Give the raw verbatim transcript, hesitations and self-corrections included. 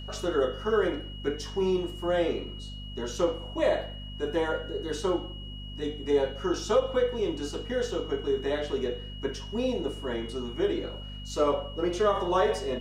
that are occurring between frames. They're so quick that they're they're so they, they occur so quickly and disappear so quickly that they actually get between the frames of the video. So let me turn off the lights and